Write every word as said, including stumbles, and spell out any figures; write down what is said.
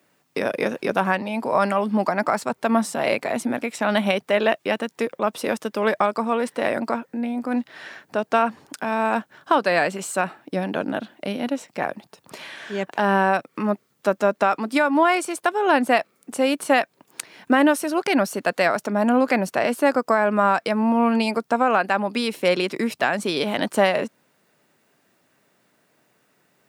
jota hän niin kuin on ollut mukana kasvattamassa, eikä esimerkiksi sellainen heitteille jätetty lapsi, josta tuli alkoholista ja jonka niin kuin, tota, ää, hautajaisissa Jörn Donner ei edes käynyt. Jep. Ää, mutta, tota, mutta joo, mua ei siis tavallaan se, se itse... Mä en ole siis lukenut sitä teosta, mä en ole lukenut sitä esseekokoelmaa ja mulla niin kuin, tavallaan tämä mun biifi ei liity yhtään siihen, että se...